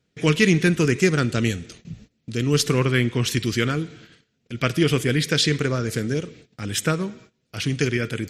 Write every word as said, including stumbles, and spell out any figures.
cualquier intento de quebrantamiento de nuestro orden constitucional, el Partido Socialista siempre va a defender al Estado, a su integridad territorial.